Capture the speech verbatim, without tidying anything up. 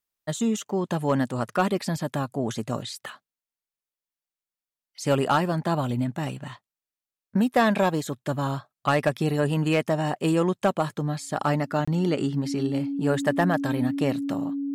syyskuuta vuonna tuhatkahdeksansataakuusitoista. Se oli aivan tavallinen päivä. Mitään ravisuttavaa, aikakirjoihin vietävää ei ollut tapahtumassa ainakaan niille ihmisille, joista tämä tarina kertoo.